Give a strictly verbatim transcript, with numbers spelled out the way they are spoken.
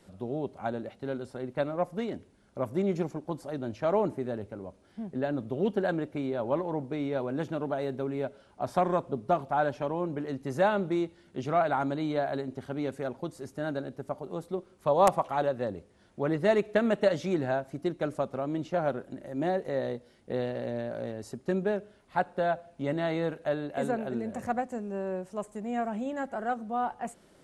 الضغوط على الاحتلال الإسرائيلي كانوا رافضين رافضين يجروا في القدس أيضا. شارون في ذلك الوقت، إلا أن الضغوط الأمريكية والأوروبية واللجنة الرباعية الدولية أصرت بالضغط على شارون بالالتزام بإجراء العملية الانتخابية في القدس استنادا لاتفاق أوسلو، فوافق على ذلك. ولذلك تم تأجيلها في تلك الفترة من شهر سبتمبر حتى يناير. إذن الانتخابات الفلسطينية رهينة الرغبة